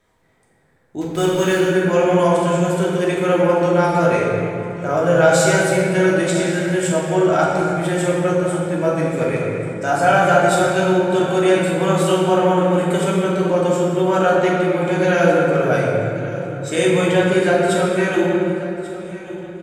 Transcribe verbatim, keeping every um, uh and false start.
উত্তর কোরিয়া যদি পরমাণু অস্ত্রশস্ত্র তৈরি করা বন্ধ না করে, তাহলে রাশিয়া, চীন যেন দেশটির জন্য সকল আর্থিক বিষয় সংক্রান্ত চুক্তি বাতিল করে। তাছাড়া জাতিসংঘের উত্তর কোরিয়ার ক্ষেপণাস্ত্র পরমাণু পরীক্ষা সংক্রান্ত গত শুক্রবার রাতে একটি বৈঠকের আয়োজন করা হয়। সেই বৈঠকে জাতিসংঘের